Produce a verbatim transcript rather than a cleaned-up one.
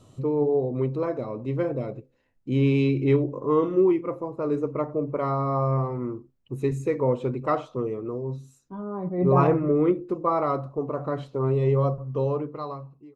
Muito, muito legal, de verdade. E eu amo ir para Fortaleza para comprar. Não sei se você gosta de castanha. Nossa, Ah, é lá é verdade. muito barato comprar castanha e eu adoro ir para lá.